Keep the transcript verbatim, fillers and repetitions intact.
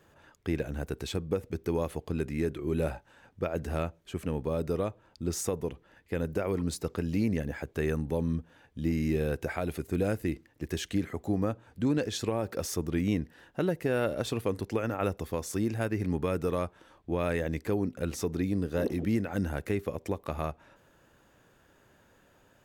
قيل أنها تتشبث بالتوافق الذي يدعو له. بعدها شفنا مبادرة للصدر، كانت دعوة المستقلين يعني حتى ينضم لتحالف الثلاثي لتشكيل حكومة دون إشراك الصدريين. هل لك أشرف أن تطلعنا على تفاصيل هذه المبادرة، ويعني كون الصدريين غائبين عنها كيف أطلقها؟